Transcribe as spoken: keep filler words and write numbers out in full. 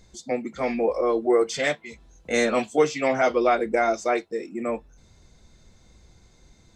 is going to become a, a world champion. And unfortunately, you don't have a lot of guys like that, you know.